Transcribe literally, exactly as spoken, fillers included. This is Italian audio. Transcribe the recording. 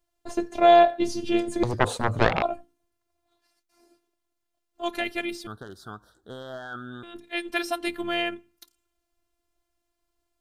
tre esigenze che si possono creare. Ok, chiarissimo. Chiarissimo. Ehm... È interessante come